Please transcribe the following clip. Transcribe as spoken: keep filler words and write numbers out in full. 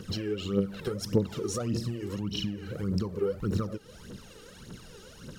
Mam nadzieję, że ten sport zaistnieje, wróci dobre tradycje.